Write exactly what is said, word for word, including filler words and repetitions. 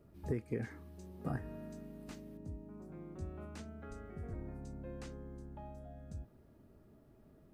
Take care. Bye.